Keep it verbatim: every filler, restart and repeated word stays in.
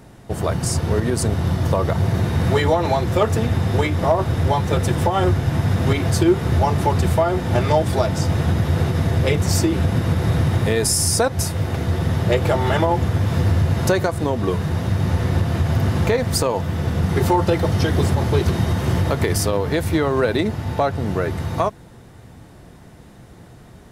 Flex. We're using Clogger. We one one thirty, we are one thirty-five, we two one forty-five, and no flex. A T C is set. A C A M memo. Takeoff no blue. Okay, so before takeoff checklist completed. Okay, so if you're ready, parking brake up.